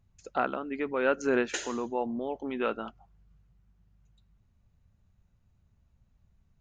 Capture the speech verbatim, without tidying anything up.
الان دیگه باید زرشک پلو با مرغ می دادن.